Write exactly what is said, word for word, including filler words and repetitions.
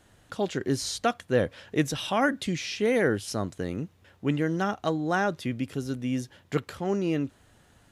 culture is stuck there. It's hard to share something when you're not allowed to because of these draconian